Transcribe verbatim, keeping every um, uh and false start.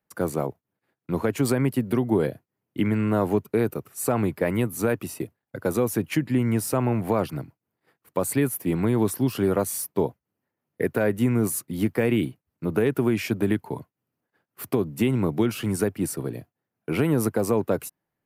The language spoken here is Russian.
сказал. Но хочу заметить другое. Именно вот этот, самый конец записи, оказался чуть ли не самым важным. Впоследствии мы его слушали раз сто. Это один из якорей, но до этого еще далеко. В тот день мы больше не записывали. Женя заказал такси.